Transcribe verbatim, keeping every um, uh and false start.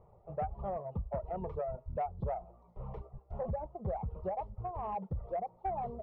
dot com or Amazon dot job. So don't forget, get a pad, get a pen,